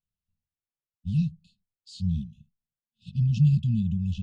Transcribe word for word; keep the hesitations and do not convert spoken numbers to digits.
Jak s nimi? A možná to nejdůležitější.